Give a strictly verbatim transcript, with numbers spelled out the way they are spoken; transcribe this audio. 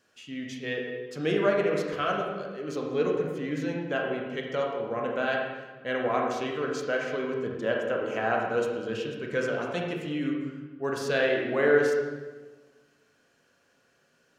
Huge hit. To me, Reagan, it was kind of it was a little confusing that we picked up a running back and a wide receiver, especially with the depth that we have in those positions, because I think if you were to say, where is